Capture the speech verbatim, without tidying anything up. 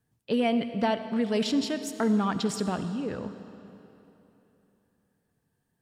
And that relationships are not just about you.